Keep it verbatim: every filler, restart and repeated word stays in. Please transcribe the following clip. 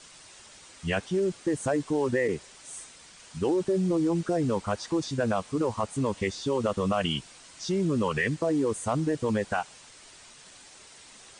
野球って最高です。同点のよんかいの勝ち越しだがプロ初の決勝打となり、チームの連敗をさんで止めた。